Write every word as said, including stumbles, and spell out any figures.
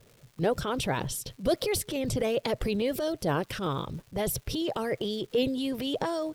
No contrast. Book your scan today at Prenuvo dot com. That's P R E N U V O